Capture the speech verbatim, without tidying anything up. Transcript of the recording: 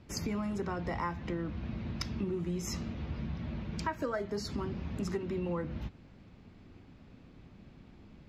Feelings about the after movies. I feel like this one is gonna be more